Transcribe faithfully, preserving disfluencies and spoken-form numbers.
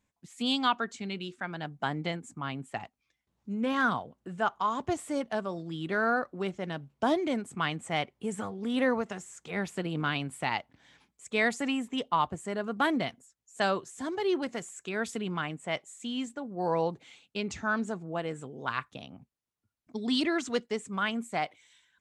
seeing opportunity from an abundance mindset. Now, the opposite of a leader with an abundance mindset is a leader with a scarcity mindset. Scarcity is the opposite of abundance. So somebody with a scarcity mindset sees the world in terms of what is lacking. Leaders with this mindset